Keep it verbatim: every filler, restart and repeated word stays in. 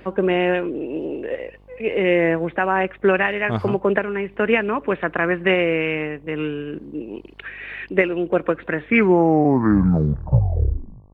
Lo que me eh, gustaba explorar era Ajá. cómo contar una historia, ¿no? Pues a través de, del, de un cuerpo expresivo.